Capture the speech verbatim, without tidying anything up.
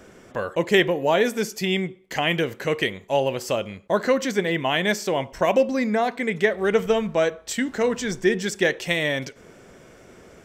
Okay, but why is this team kind of cooking all of a sudden? Our coach is an A minus, so I'm probably not going to get rid of them, but two coaches did just get canned.